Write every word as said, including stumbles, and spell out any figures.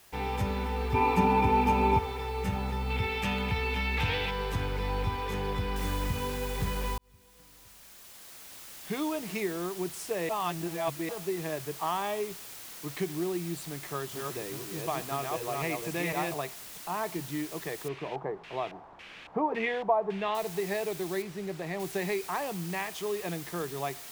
Who in here would say on the head that I could really use some encouragement today? Just by not like, hey, today I like I could use. Okay, cool, cool. Okay, I love you. Who would here by the nod of the head or the raising of the hand would say, hey, I am naturally an encourager. Like